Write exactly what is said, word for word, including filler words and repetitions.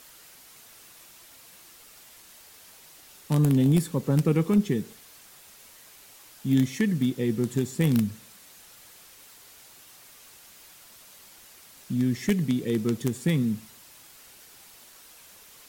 On není schopen to dokončit. You should be able to sing. You should be able to sing.